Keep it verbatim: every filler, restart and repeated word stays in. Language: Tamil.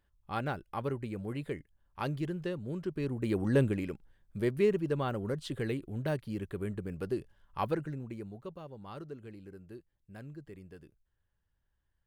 ஆனால் அவருடைய மொழிகள் அங்கிருந்த மூன்று பேருடைய உள்ளங்களிலும் வெவ்வேறு விதமான உணர்ச்சிகளை உண்டாக்கியிருக்க வேண்டுமென்பது அவர்களினுடைய முகபாவ மாறுதல்களிலிருந்து நன்கு தெரிந்தது.